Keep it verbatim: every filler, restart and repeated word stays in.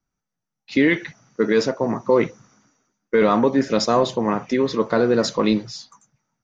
Kirk regresa con McCoy, pero ambos disfrazados como nativos locales de las colinas.